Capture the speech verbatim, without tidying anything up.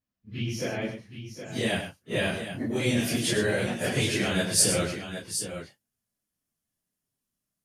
B-side, B-side. Yeah, yeah, yeah. Way in the future, a, a Patreon episode. Patreon episode.